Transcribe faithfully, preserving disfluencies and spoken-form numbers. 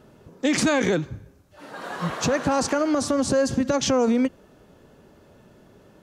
Ինքն է եղել։ Չեք հասկանում, ասում սա սպիտակ շորով իմի